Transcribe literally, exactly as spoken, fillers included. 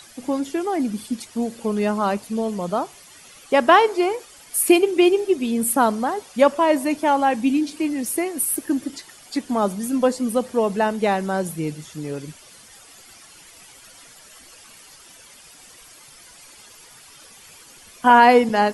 konuşuyorum hani bir hiç bu konuya hakim olmadan. Ya bence senin benim gibi insanlar, yapay zekalar bilinçlenirse sıkıntı çık çıkmaz. Bizim başımıza problem gelmez diye düşünüyorum. Aynen.